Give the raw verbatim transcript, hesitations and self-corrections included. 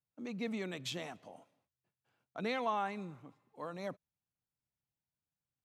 Let me give you an example. An airline or an airport